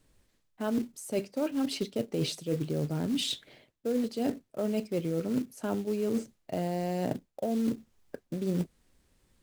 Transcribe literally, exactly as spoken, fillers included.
Hem sektör hem şirket değiştirebiliyorlarmış. Böylece örnek veriyorum, sen bu yıl eee on bin